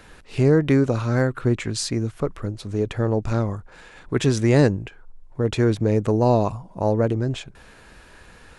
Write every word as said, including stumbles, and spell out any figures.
Here do the higher creatures see the footprints of the eternal power, which is the end, whereto is made the law already mentioned.